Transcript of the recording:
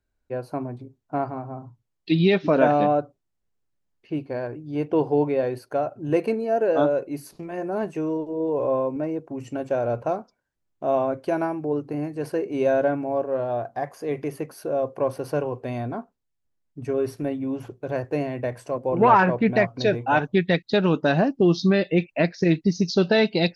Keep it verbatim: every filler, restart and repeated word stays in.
या समझिए। हाँ हाँ हाँ। तो ये फर्क है। आ, ठीक है, ये तो हो गया इसका। लेकिन यार हाँ। अ, इसमें ना जो अ, मैं ये पूछना चाह रहा था, अ, क्या नाम बोलते हैं, जैसे ए आर एम और एक्स एटी सिक्स प्रोसेसर होते हैं ना, जो इसमें यूज रहते हैं डेस्कटॉप और वो लैपटॉप में, आपने आर्किटेक्चर देखा। आर्किटेक्चर होता है, तो उसमें एक एक्स एट्टी सिक्स होता है, एक